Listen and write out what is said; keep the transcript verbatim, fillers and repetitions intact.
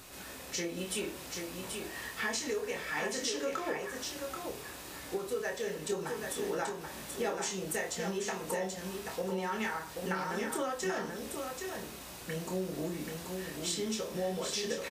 只一句，只一句，还是留给孩子吃个够，孩子吃个够。我坐在这里就满足了，要不是你在城里打工，我们娘俩哪能做到这里？能做到这里？民工无语，民工无语，伸手摸摸吃的。